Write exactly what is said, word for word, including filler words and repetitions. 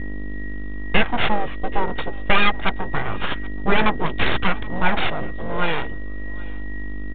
Officers began to fire pepper balls, one of which struck Nelson in the leg.